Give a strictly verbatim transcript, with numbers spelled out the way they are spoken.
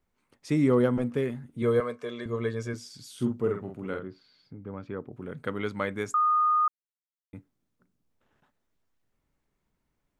Sí, y obviamente, y obviamente el League of Legends es súper popular, es demasiado popular. En cambio, el Smite es...